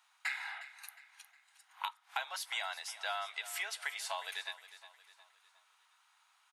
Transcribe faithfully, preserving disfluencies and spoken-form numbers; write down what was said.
I must be honest, um, it feels pretty solid. It